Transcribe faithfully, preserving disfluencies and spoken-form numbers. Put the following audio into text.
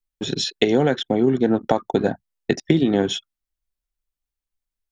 ei oleks ma julgenud pakkuda, et Vilnius